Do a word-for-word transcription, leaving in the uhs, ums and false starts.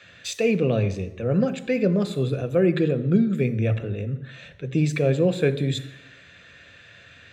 stabilize it. There are much bigger muscles that are very good at moving the upper limb, but these guys also do